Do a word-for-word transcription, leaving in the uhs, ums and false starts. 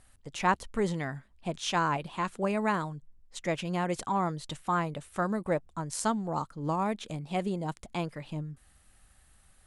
The trapped prisoner had shied halfway around, stretching out its arms to find a firmer grip on some rock large and heavy enough to anchor him.